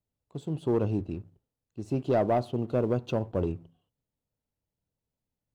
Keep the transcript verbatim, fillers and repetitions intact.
कुसुम सो रही थी। किसी की आवाज़ सुनकर वह चौंक पड़ी।